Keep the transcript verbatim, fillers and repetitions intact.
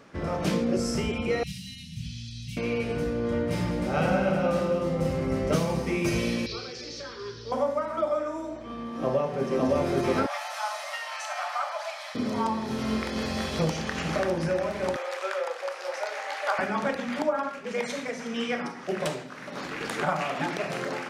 The C A Oh, tant pis. Au revoir le relou. Au revoir peut-être. Au revoir peut-être. Je suis pas au zéro un qui est en train de... Ah non, pas du tout, hein. Vous êtes sûr, Casimir? Oh, pardon. Ah, bien.